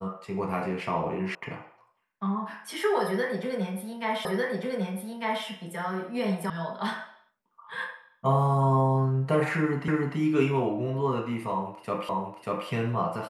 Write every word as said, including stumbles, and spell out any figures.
呃，经过他介绍，我认识这样。哦，其实我觉得你这个年纪应该是觉得你这个年纪应该是比较愿意交朋友的。嗯，但是就是第一个，因为我工作的地方比较偏比较偏嘛，在